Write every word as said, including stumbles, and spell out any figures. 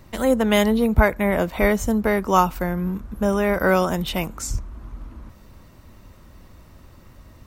Currently the managing partner of Harrisonburg law firm Miller, Earle and Shanks.